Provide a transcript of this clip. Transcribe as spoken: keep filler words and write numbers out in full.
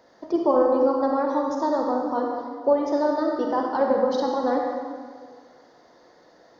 গুৱাহাটী পৌৰ নিগম নামৰ সংস্থা নগৰখন পৰিচালনা, বিকাশ আৰু ব্যৱস্থাপনাৰ